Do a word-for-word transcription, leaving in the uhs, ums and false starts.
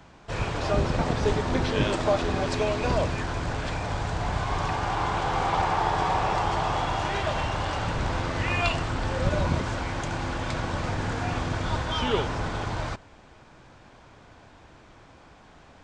So it's cops taking pictures of fucking what's going on. Shield.